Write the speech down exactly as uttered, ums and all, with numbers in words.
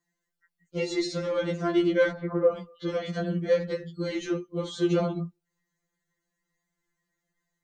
Esistono varietà di diversi colori tutta la vita del verde, grigio, rosso, giallo.